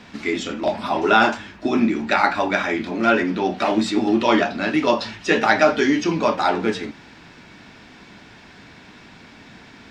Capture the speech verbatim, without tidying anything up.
技術落後啦，官僚架構嘅系統啦，令到救少好多人啦。呢、這個即係大家對於中國大陸嘅情